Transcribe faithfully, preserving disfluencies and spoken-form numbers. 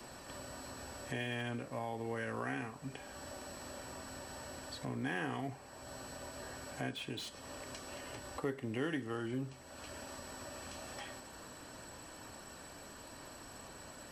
and all the way around. So now, that's just quick and dirty version.